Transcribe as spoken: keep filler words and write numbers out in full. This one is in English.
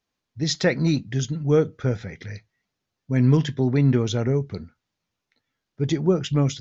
This technique doesn't work perfectly when multiple windows are open, but it works most